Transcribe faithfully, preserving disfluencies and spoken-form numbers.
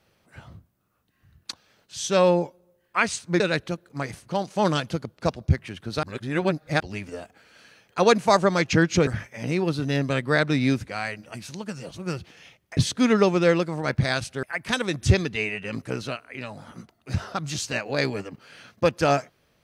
So I, I took my phone and I took a couple pictures because I you know, wouldn't have to believe that. I wasn't far from my church, so I, and he wasn't in, but I grabbed a youth guy and I said, look at this, look at this. I scooted over there looking for my pastor. I kind of intimidated him because, uh, you know, I'm just that way with him. But uh,